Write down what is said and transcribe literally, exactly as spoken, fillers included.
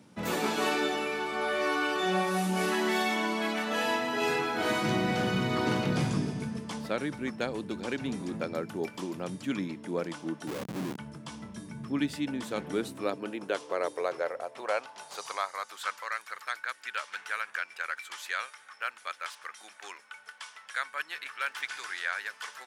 Sari berita untuk hari Minggu tanggal dua puluh enam Juli dua ribu dua puluh. Polisi New South Wales telah menindak para pelanggar aturan setelah ratusan orang tertangkap tidak menjalankan jarak sosial dan batas berkumpul. Kampanye iklan Victoria yang berfokus